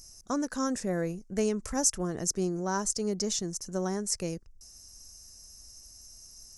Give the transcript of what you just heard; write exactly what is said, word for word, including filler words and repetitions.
On the contrary, they impressed one as being lasting additions to the landscape.